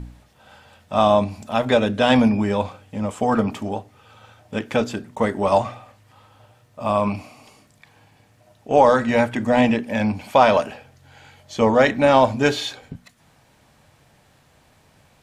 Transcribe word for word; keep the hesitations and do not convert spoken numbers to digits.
Um, I've got a diamond wheel in a Fordham tool that cuts it quite well. Um, or you have to grind it and file it. So right now this